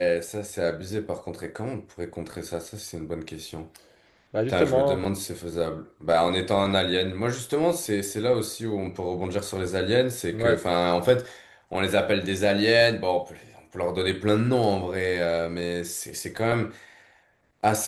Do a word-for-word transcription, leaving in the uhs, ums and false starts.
Eh, ça, c'est abusé par contre. Et comment on pourrait contrer ça? Ça, c'est une bonne question. Bah Putain, je me justement, demande si c'est faisable. Bah, en étant un alien. Moi, justement, c'est c'est là aussi où on peut rebondir sur les aliens. C'est que, ouais, enfin, en fait, on les appelle des aliens. Bon, on peut, on peut leur donner plein de noms en vrai, euh, mais c'est c'est quand même assez